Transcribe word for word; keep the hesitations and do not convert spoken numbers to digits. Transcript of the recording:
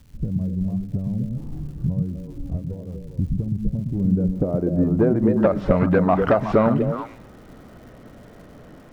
Isso é mais uma ação. Nós agora estamos concluindo essa área de delimitação e demarcação.